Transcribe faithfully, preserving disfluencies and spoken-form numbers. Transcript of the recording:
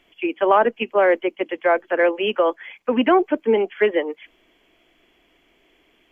streets. A lot of people are addicted to drugs that are legal, but we don't put them in prison.